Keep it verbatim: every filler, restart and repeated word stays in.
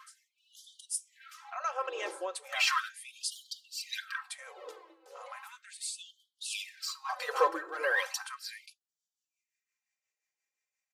I don't know how many F ones we have. Be sure that Phoenix is active too. Um, I know that there's a seal. Yes, like the appropriate runner antidote.